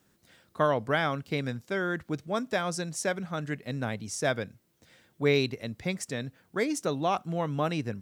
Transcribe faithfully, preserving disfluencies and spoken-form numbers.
Carl Brown came in third with one thousand seven hundred ninety-seven. Wade and Pinkston raised a lot more money than